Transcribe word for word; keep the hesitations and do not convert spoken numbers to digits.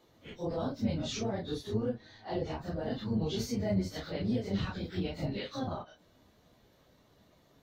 وضعت من مشروع الدستور الذي اعتبرته مجسدا لاستقلالية حقيقية للقضاء.